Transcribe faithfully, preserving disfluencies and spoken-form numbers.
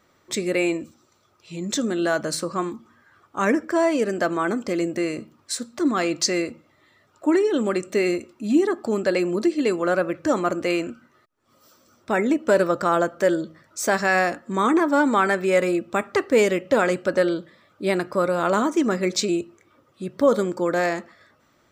போற்றுகிறேன். என்றுமில்லாத சுகம். அழுக்காயிருந்த மனம் தெளிந்து சுத்தமாயிற்று. குளியல் முடித்து ஈரக்கூந்தலை முதுகிலை உலரவிட்டு அமர்ந்தேன். பள்ளிப்பருவ காலத்தில் சக மாணவ மாணவியரை பட்டப்பெயரிட்டு அழைப்பதில் எனக்கு ஒரு அலாதி மகிழ்ச்சி. இப்போதும் கூட